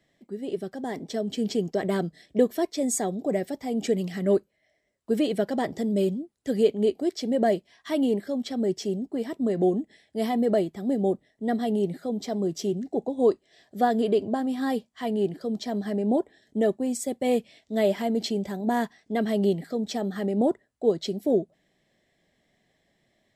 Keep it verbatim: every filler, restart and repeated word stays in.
Quý vị và các bạn trong chương trình tọa đàm được phát trên sóng của Đài Phát thanh Truyền hình Hà Nội. Quý vị và các bạn thân mến, thực hiện nghị quyết chín mươi bảy trên hai nghìn không trăm mười chín Q H mười bốn ngày hai mươi bảy tháng mười một năm hai nghìn không trăm mười chín của Quốc hội và Nghị định ba mươi hai trên hai nghìn không trăm hai mươi mốt N Q C P ngày hai mươi chín tháng ba năm hai nghìn không trăm hai mươi mốt của Chính phủ.